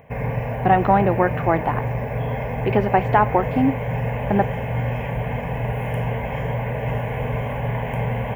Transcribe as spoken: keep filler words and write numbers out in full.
But I'm going to work toward that. Because if I stop working, then the